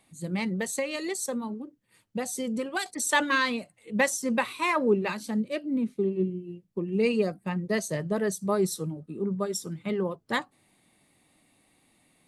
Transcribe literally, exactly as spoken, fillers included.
زمان، بس هي لسه موجودة. بس دلوقتي السمع، بس بحاول عشان ابني في الكلية في هندسة درس بايثون وبيقول بايثون حلوة وبتاع.